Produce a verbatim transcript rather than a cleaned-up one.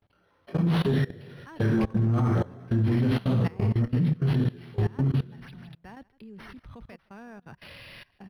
Ah, ben, c'est ça. Et aussi professeur